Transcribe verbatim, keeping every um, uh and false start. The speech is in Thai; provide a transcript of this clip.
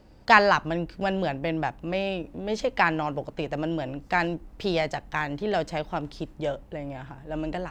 การหลับมันมันเหมือนเป็นแบบไม่ไม่ใช่การนอนปกติแต่มันเหมือนการเพลียจากการที่เราใช้ความคิดเยอะอะไรเงี้ยค่ะแล้วมันก็หลับ